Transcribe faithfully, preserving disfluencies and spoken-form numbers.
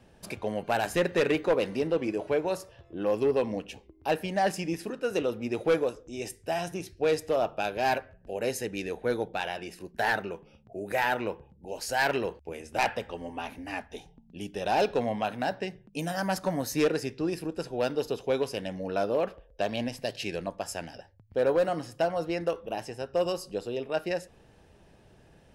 Que como para hacerte rico vendiendo videojuegos, lo dudo mucho. Al final, si disfrutas de los videojuegos y estás dispuesto a pagar por ese videojuego para disfrutarlo, jugarlo, gozarlo, pues date como magnate. Literal como magnate. Y nada más como cierre, si tú disfrutas jugando estos juegos en emulador, también está chido, no pasa nada. Pero bueno, nos estamos viendo, gracias a todos, yo soy el Rafias.